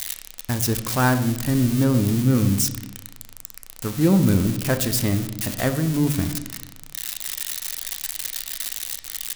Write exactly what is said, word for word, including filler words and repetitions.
as if clad in ten million moons. The real moon catches him at every movement.